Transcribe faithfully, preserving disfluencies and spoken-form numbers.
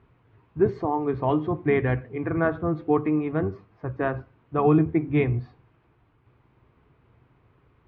This song is also played at international sporting events such as the Olympic Games.